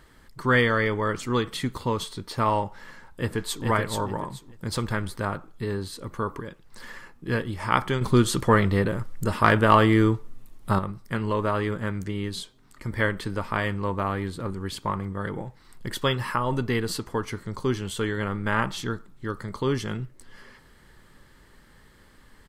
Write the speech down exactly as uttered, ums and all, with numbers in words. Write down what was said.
gray area where it's really too close to tell if it's if right it's, or wrong. And sometimes that is appropriate. You have to include supporting data, the high value um, and low value M Vs compared to the high and low values of the responding variable. Explain how the data supports your conclusion. So you're going to match your, your conclusion